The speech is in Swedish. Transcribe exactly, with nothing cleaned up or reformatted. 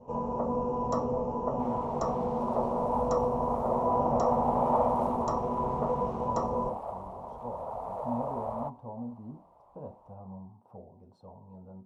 Ta mig dit, berättar han om fågelsången, den